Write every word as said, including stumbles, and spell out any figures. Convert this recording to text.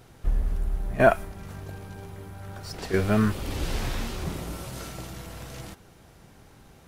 Yeah. There's two of them.